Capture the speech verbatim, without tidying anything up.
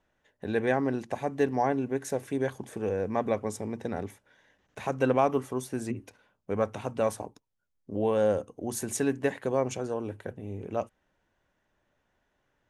اللي بيعمل التحدي المعين اللي بيكسب فيه بياخد فل- مبلغ مثلا ميتين ألف. التحدي اللي بعده الفلوس تزيد ويبقى التحدي أصعب. و... وسلسلة ضحك بقى مش عايز أقول لك يعني لا.